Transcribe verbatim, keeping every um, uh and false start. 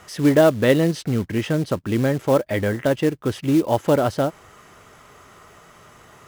Maxvida balanced nutrition supplement for एडल्टाचेर कसलीय offer आसा ?